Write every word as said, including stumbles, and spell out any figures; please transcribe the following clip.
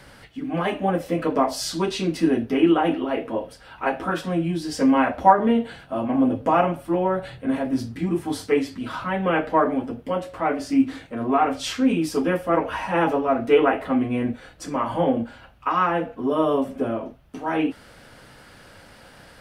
You might want to think about switching to the daylight light bulbs. I personally use this in my apartment. Um, I'm on the bottom floor and I have this beautiful space behind my apartment with a bunch of privacy and a lot of trees. So therefore I don't have a lot of daylight coming in to my home. I love the bright